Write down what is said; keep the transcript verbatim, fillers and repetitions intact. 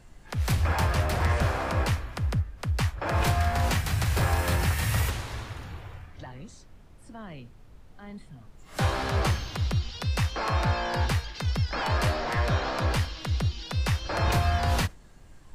Gleis zwei. Einfahrt.